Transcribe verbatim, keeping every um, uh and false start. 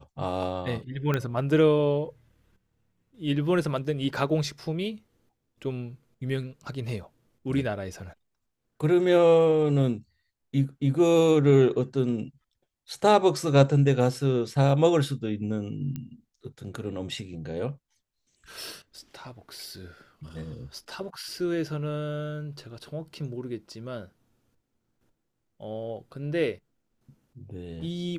네, 아. 일본에서 만들어 일본에서 만든 이 가공식품이 좀 유명하긴 해요. 우리나라에서는. 그러면은 이 이거를 어떤 스타벅스 같은 데 가서 사 먹을 수도 있는 어떤 그런 음식인가요? 스타벅스. 네. 스타벅스에서는 제가 정확히 모르겠지만 어 근데 네. 이